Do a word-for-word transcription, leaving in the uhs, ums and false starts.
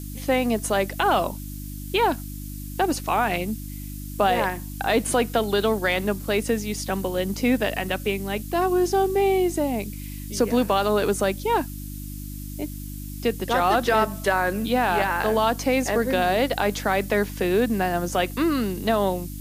thing, it's like, oh, yeah, that was fine. But yeah. it's like the little random places you stumble into that end up being like, that was amazing. So yeah. Blue Bottle, it was like, yeah, it did the Got job. the job it, done. Yeah, yeah. The lattes Every- were good. I tried their food, and then I was like, mm, no,